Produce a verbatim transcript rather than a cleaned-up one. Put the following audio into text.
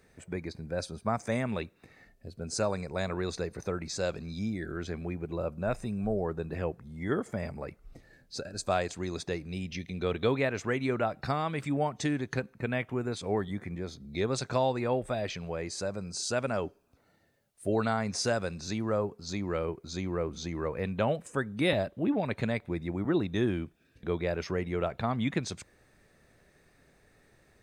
biggest investments. My family has been selling Atlanta real estate for thirty-seven years, and we would love nothing more than to help your family satisfy its real estate needs. You can go to go gaddis radio dot com if you want to to co- connect with us, or you can just give us a call the old-fashioned way, seven seven zero, four nine seven, zero zero zero zero. And don't forget, we want to connect with you. We really do. go gaddis radio dot com. You can subscribe.